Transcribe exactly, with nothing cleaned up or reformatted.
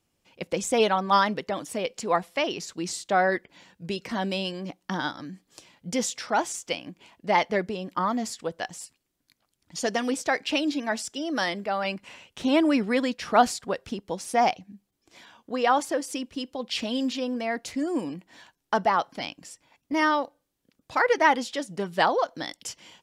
If they say it online but don't say it to our face, we start becoming um, distrusting that they're being honest with us. So then we start changing our schema and going, can we really trust what people say? We also see people changing their tune about things. Now, part of that is just development.